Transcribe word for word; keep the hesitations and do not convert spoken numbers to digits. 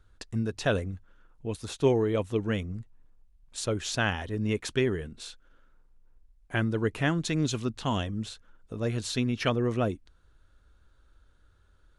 in the telling was the story of the ring, so sad in the experience, and the recountings of the times that they had seen each other of late.